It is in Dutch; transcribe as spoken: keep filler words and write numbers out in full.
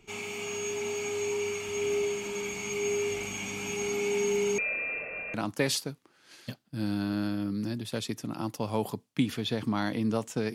Aan testen. Ja. Uh, dus daar zitten een aantal hoge pieven zeg maar, in dat, uh,